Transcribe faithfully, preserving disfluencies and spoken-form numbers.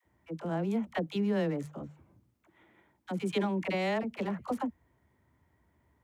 que todavía está tibio de besos. Nos hicieron creer que las cosas